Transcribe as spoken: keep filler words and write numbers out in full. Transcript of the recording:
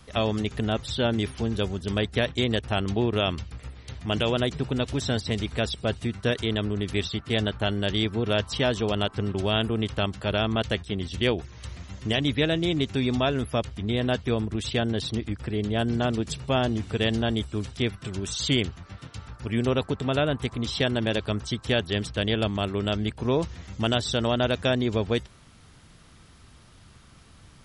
ao amin'ny knapsa mifonja vojomaika eny Antanimora. Mandrawana itokona kosa ny syndicat Spatuta eny amin'ny Université Antananarivo raha tsy azo ao anatin'ny roa andro ny tampikarama taken'izy ireo. Ny any ivelany ny tohimaly ny fampidiniana teo amin'ny Rosiana sy ny Ukrainiana notsipahan'ny Ukraine ny tolokevitry Rosia. Bruno Rakotomalala ny teknisiana miaraka amintsika James Daniel Malona micro manasa sanao anaraka ny vaovao